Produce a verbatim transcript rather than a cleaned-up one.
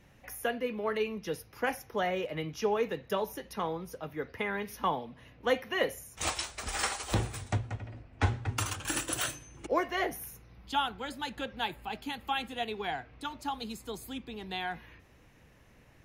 Sunday morning, just press play and enjoy the dulcet tones of your parents' home, like this. Or this. John, where's my good knife? I can't find it anywhere. Don't tell me he's still sleeping in there.